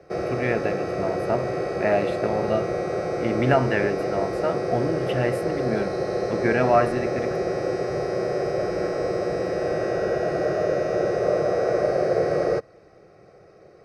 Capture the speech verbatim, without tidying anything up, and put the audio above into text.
Etruria devletini alsam veya işte orada e, Milan devletini alsam onun hikayesini bilmiyorum. O görev aiz dedikleri